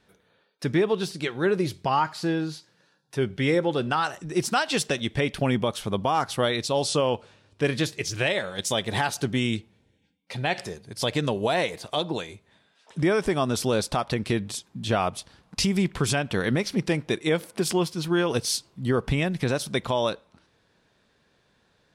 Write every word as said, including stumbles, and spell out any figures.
To be able just to get rid of these boxes, to be able to not, it's not just that you pay twenty bucks for the box, right? It's also that it just, it's there. It's like it has to be connected. It's like in the way. It's ugly. The other thing on this list, top ten kids jobs, T V presenter. It makes me think that if this list is real, it's European, because that's what they call it.